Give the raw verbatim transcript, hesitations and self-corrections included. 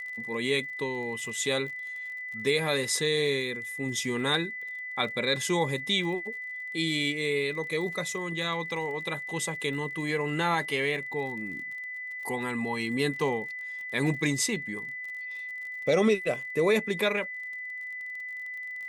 proyecto social deja de ser funcional al perder su objetivo y eh, lo que busca son ya otro, otras cosas que no tuvieron nada que ver con, con el movimiento en un principio. Pero mira, te voy a explicar